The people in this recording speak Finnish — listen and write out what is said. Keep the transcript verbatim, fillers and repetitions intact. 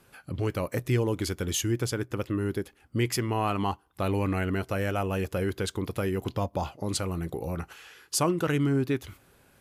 Muita on etiologiset eli syitä selittävät myytit, miksi maailma tai luonnonilmiö tai eläinlaji tai yhteiskunta tai joku tapa on sellainen kuin on. Sankarimyytit,